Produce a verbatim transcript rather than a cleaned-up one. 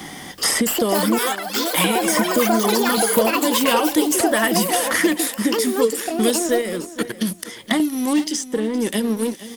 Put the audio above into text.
se torna é, se tornou uma forma de alta intensidade. Tipo, você... É muito estranho, é muito...